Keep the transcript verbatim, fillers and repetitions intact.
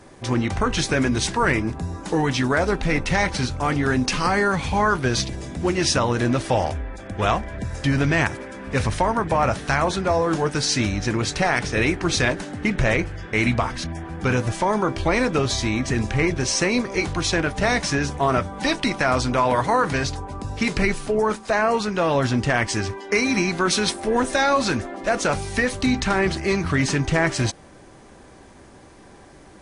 when you purchase them in the spring, or would you rather pay taxes on your entire harvest when you sell it in the fall? Well, do the math. If a farmer bought one thousand dollars worth of seeds and was taxed at eight percent, he'd pay eighty bucks. But if the farmer planted those seeds and paid the same eight percent of taxes on a fifty thousand dollar harvest, he'd pay four thousand dollars in taxes. eighty versus four thousand. That's a fifty times increase in taxes.